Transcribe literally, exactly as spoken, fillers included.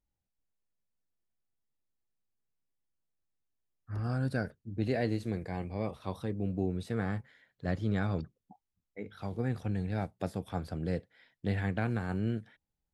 อ๋อรู้จักบิลลี่ไอลิชเหมือนกันเพราะว่าเขาเคยบูมบูมใช่ไหมและทีเนี้ยผมเอ้ยเขาก็เป็นคนหนึ่งที่แบบประสบความสำเร็จในทางด้านนั้น